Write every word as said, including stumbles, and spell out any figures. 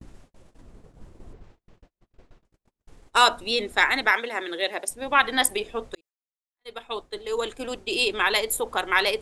اه بينفع، انا بعملها من غيرها، بس في بعض الناس بيحطوا. انا بحط اللي هو الكيلو الدقيق، معلقه سكر، معلقه